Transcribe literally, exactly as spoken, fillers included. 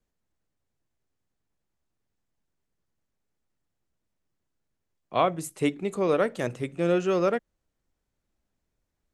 Abi biz teknik olarak yani teknoloji olarak